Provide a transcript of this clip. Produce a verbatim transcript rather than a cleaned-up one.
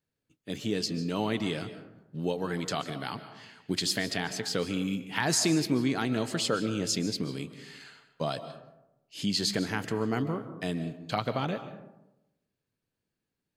and he has no idea what we're going to be talking about, which is fantastic. So he has seen this movie. I know for certain he has seen this movie, but he's just going to have to remember and talk about it